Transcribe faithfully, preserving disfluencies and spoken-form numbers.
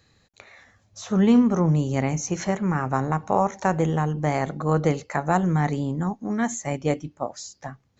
Sull'imbrunire si fermava alla porta dell'albergo del Cavalmarino una sedia di posta.